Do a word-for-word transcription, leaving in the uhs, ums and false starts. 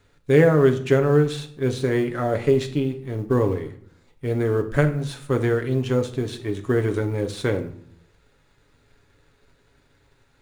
They are as generous as they are hasty and burly, and their repentance for their injustice is greater than their sin.